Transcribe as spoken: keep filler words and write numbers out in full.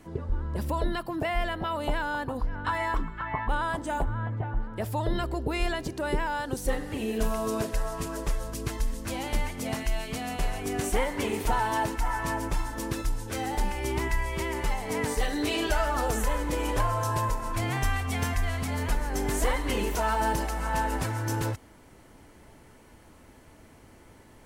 yafuna kumvela mawu yanu aya manja yafuna kugwila ntchito yanu. Send me Lord, yeah, yeah, yeah, yeah. Send me Father, yeah, yeah, yeah. Send me Lord, send me Lord, yeah, yeah, yeah. Send me Father.